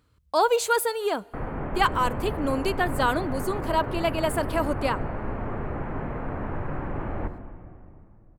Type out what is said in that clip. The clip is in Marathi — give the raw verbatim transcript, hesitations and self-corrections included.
अविश्वसनीय! त्या आर्थिक नोंदी तर जाणूनबुजून खराब केल्या गेल्यासारख्या होत्या!